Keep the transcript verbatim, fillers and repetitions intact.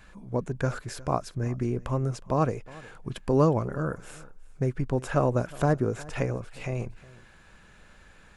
what the dusky spots may be upon this body, which below on earth make people tell that fabulous tale of Cain.